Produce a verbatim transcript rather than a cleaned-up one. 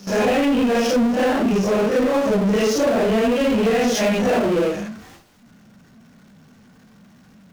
Garaien ikasunta Gizarteko Kongreso baliabide dira eskaintza horiek.